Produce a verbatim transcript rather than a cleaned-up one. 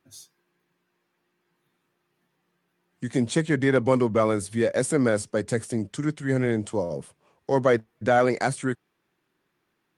You can check your data bundle balance via S M S by texting two to three one two or by dialing asterisk